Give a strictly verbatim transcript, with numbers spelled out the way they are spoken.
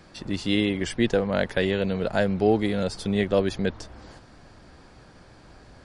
die ich je gespielt habe in meiner Karriere, nur mit einem Bogey und das Turnier, glaube ich, mit